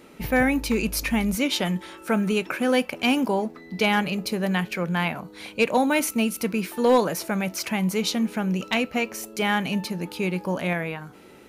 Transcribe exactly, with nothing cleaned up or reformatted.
referring to its transition from the acrylic angle down into the natural nail. It almost needs to be flawless from its transition from the apex down into the cuticle area.